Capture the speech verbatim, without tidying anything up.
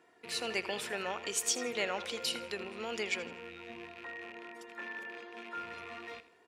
des gonflements et stimuler l'amplitude de mouvement des genoux.